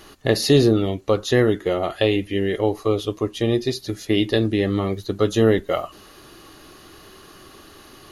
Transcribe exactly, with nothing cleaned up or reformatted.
A seasonal budgerigar aviary offers opportunities to feed and be amongst the budgerigar.